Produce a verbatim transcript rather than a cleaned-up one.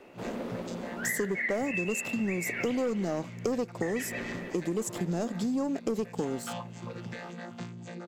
C'est le père de l'escrimeuse Éléonore Évécoz et de l'escrimeur Guillaume Évécoz.